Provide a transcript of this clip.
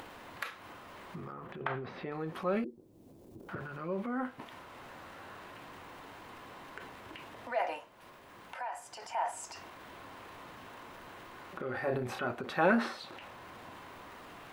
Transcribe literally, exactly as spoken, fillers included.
Mount it on the ceiling plate. Turn it over. Ready. Press to test. Go ahead and start the test.